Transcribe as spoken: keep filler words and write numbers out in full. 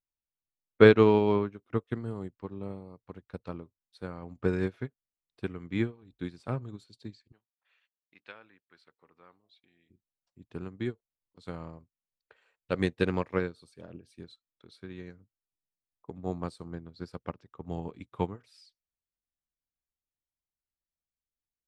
Pero yo creo que me voy por la, por el catálogo. O sea, un P D F, te lo envío y tú dices, ah, me gusta este diseño y tal, y pues acordamos y, y te lo envío. O sea, también tenemos redes sociales y eso. Entonces sería como más o menos esa parte como e-commerce.